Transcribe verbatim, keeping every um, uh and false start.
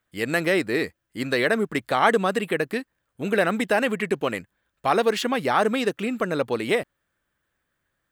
என்னங்க இது? இந்த இடம் இப்படி காடு மாதிரி கிடக்கு. உங்கள நம்பி தானே விட்டுட்டு போனேன். பல வருஷமா யாருமே இத கிளீன் பண்ணல போலயே.